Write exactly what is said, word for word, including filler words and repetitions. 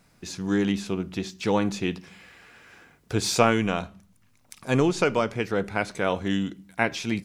this really sort of disjointed persona. And also by Pedro Pascal, who actually